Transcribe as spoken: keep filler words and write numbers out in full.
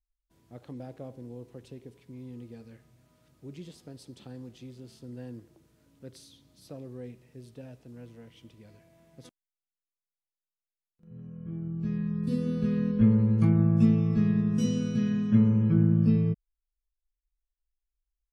I'll come back up and we'll partake of communion together. Would you just spend some time with Jesus, and then let's celebrate his death and resurrection together. Let's